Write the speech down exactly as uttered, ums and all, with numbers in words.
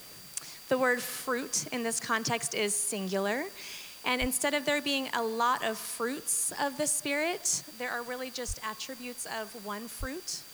The word fruit in this context is singular. And instead of there being a lot of fruits of the Spirit, there are really just attributes of one fruit